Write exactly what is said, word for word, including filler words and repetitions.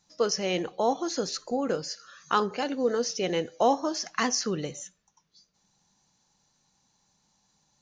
Poseen ojos oscuros, aunque algunos tienen ojos azules.